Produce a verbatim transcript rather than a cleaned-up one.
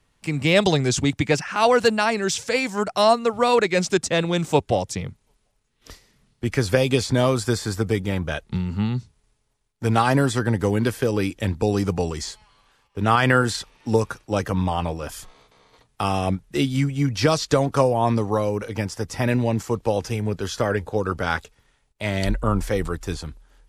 in gambling this week because how are the Niners favored on the road against a ten-win football team? Because Vegas knows this is the big game bet. Mm-hmm. The Niners are going to go into Philly and bully the bullies. The Niners look like a monolith. Um, you you just don't go on the road against a ten and one football team with their starting quarterback and earn favoritism.